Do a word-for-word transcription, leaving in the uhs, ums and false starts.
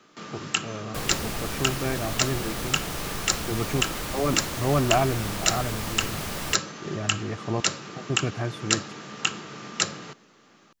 بشوف باين او حاجه زي كده، وبشوف هو هو اللي اعلن اعلن يعني خلاص حقوق الاتحاد السوفيتي.